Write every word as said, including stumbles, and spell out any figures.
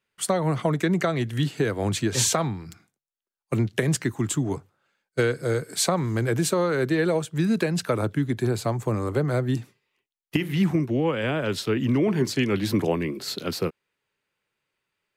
snakker hun, har hun igen i gang i et vi her, hvor hun siger ja. sammen, og den danske kultur. Øh, øh, sammen, men er det så er det alle også hvide danskere, der har bygget det her samfund, eller hvem er vi? Det vi, hun bruger, er altså i nogen henseender ligesom dronningens. Altså